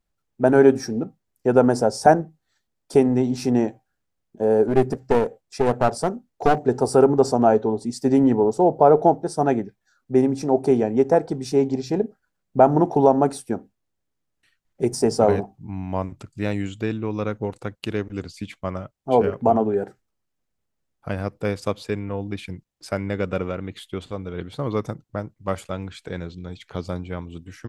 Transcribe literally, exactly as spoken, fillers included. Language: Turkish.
Ben öyle düşündüm. Ya da mesela sen kendi işini e, üretip de şey yaparsan, komple tasarımı da sana ait olursa, istediğin gibi olursa, o para komple sana gelir. Benim için okey yani. Yeter ki bir şeye girişelim. Ben bunu kullanmak istiyorum. Etsy Gayet hesabımı. mantıklı. Yani yüzde elli olarak ortak girebiliriz. Hiç bana şey Olur. Bana yapma. da uyar. Hani hatta hesap senin olduğu için sen ne kadar vermek istiyorsan da verebilirsin ama zaten ben başlangıçta en azından hiç kazanacağımızı düşünmüyorum.